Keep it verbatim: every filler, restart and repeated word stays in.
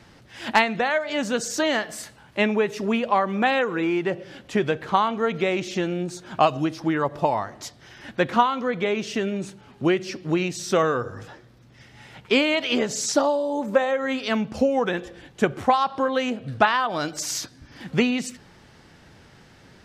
And there is a sense in which we are married to the congregations of which we are a part. The congregations which we serve. It is so very important to properly balance these